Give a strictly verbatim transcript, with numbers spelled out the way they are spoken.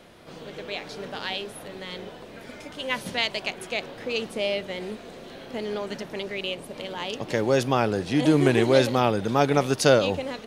with the reaction of the ice, and then the cooking aspect, they get to get creative and put in all the different ingredients that they like. Okay, where's my lid? You do mini, where's my lid? Am I going to have the turtle? You can have the